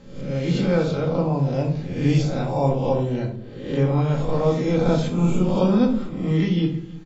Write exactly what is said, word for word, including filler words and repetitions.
hech narsa tomonidan reysdan olib olingan. Germaniya fuqarosi ertasi kuni sud qilinib, uyiga